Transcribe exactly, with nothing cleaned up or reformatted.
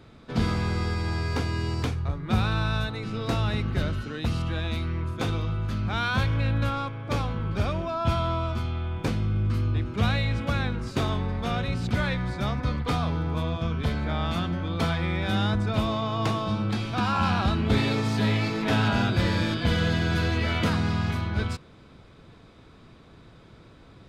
A man is like a three-string fiddle hanging up on the wall. He plays when somebody scrapes on the bow, but he can't play at all. And we'll sing hallelujah.